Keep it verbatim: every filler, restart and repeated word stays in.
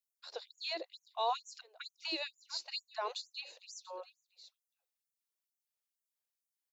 tachtig jier en âld en aktive yn de stryd Damster yn Fryslân.